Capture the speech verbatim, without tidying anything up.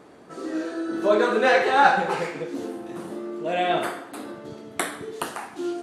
You fucked up the neck, cat! Lay down.